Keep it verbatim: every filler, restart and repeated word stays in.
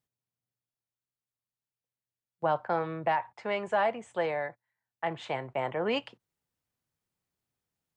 Welcome back to Anxiety Slayer. I'm Shan Vanderleek.